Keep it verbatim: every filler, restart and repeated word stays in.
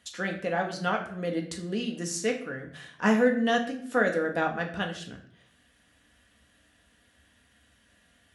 strength that I was not permitted to leave the sick room, I heard nothing further about my punishment.